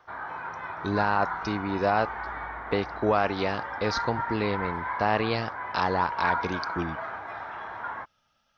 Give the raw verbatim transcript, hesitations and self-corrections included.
La actividad pecuaria es complementaria a la agricultura.